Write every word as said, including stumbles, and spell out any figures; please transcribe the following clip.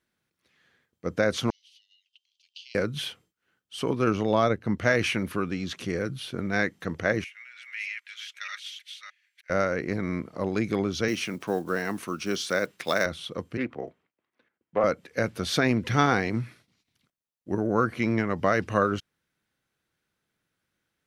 But that's not kids. So there's a lot of compassion for these kids, and that compassion is being discussed uh, in a legalization program for just that class of people. But at the same time, we're working in a bipartisan